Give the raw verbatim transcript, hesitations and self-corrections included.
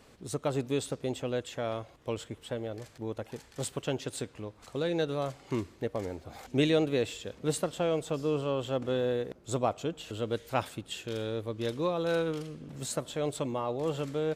Z okazji dwudziestopięciolecia polskich przemian było takie rozpoczęcie cyklu. Kolejne dwa? Hmm, nie pamiętam. Milion dwieście. Wystarczająco dużo, żeby zobaczyć, żeby trafić w obiegu, ale wystarczająco mało, żeby